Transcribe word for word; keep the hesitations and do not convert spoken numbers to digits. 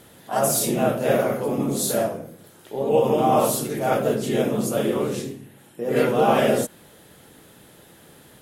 assim na terra como no céu. O pão nosso de cada dia nos dai hoje, perdoai as